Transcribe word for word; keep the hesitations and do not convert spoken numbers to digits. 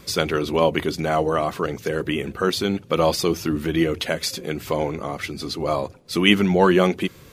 center as well, because now we're offering therapy in person, but also through video, text, and phone options as well. So even more young people